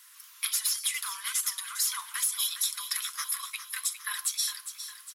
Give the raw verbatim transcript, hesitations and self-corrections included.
Elle se situe dans l'est de l'océan Pacifique, dont elle couvre une petite partie.